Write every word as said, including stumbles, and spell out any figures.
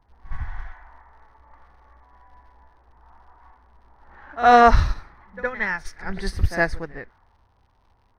Ugh, don't ask. I'm just obsessed with it.